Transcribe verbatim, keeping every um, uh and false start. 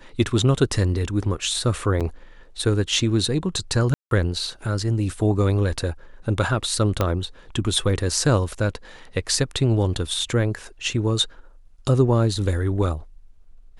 it was not attended with much suffering, so that she was able to tell her friends, as in the foregoing letter, and perhaps sometimes to persuade herself that, excepting want of strength, she was otherwise very well.